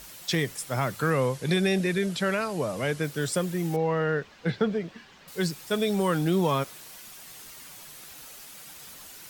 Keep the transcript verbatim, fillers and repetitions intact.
chicks, the hot girl, and then it didn't turn out well, right? That there's something more, there's something, there's something more nuanced